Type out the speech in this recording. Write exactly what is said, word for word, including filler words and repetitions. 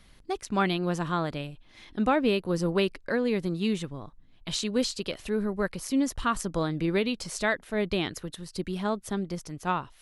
Next morning was a holiday, and Barbie was awake earlier than usual, as she wished to get through her work as soon as possible and be ready to start for a dance which was to be held some distance off.